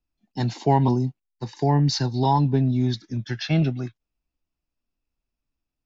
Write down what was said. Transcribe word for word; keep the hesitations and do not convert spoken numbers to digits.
and formally, the forms have long been used interchangeably.